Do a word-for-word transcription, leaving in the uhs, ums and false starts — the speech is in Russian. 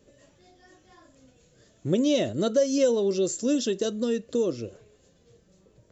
мне надоело уже слышать одно и то же